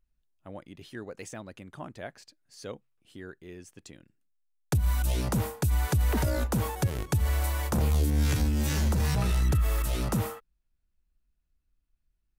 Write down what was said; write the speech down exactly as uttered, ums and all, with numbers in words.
I want you to hear what they sound like in context, so here is the tune.